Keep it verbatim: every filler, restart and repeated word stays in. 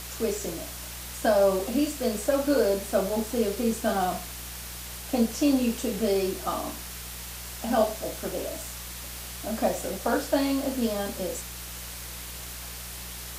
twisting it. So he's been so good, so we'll see if he's going to continue to be um, helpful for this. Okay, so the first thing again is